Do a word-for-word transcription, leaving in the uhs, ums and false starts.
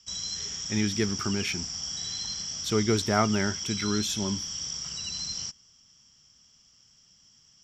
and he was given permission. So he goes down there to Jerusalem.